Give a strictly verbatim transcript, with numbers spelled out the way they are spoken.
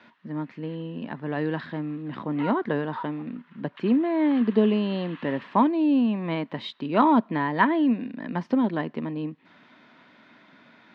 אז אמרת לי, אבל לא היו לכם מכוניות, לא היו לכם בתים גדולים, טלפונים, תשתיות, נעליים, מה זאת אומרת לא הייתם עניים?